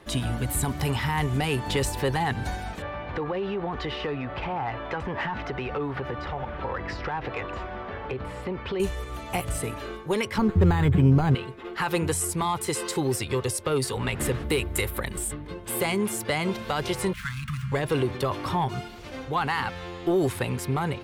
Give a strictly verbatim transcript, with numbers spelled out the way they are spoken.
to you with something handmade just for them. The way you want to show you care doesn't have to be over the top or extravagant. It's simply Etsy. When it comes to managing money, having the smartest tools at your disposal makes a big difference. Send, spend, budget, and trade with Revolut dot com. One app, all things money.